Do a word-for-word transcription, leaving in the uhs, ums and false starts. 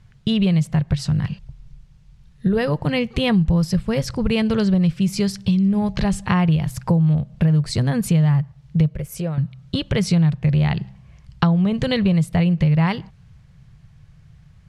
y bienestar personal. Luego, con el tiempo, se fue descubriendo los beneficios en otras áreas como reducción de ansiedad, depresión y presión arterial, aumento en el bienestar integral